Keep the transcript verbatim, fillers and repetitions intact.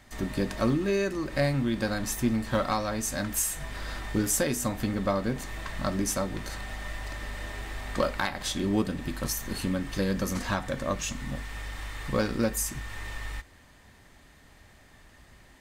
to get a little angry that I'm stealing her allies and will say something about it. At least I would. Well, I actually wouldn't, because the human player doesn't have that option. Well, let's see.